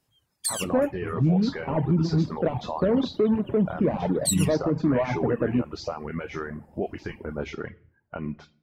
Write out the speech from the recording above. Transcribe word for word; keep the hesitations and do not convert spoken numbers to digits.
have an idea of what's going on with the system at all times, and use that to make sure we really understand we're measuring what we think we're measuring. And